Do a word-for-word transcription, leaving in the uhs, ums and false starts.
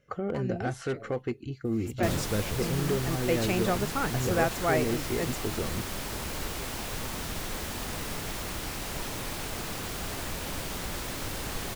occur in the Afrotropic ecoregion, especially Indo-Malaya. They change all the time, so that's why it's